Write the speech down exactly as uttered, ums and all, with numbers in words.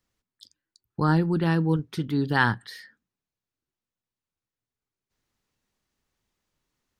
Why would I want to do that?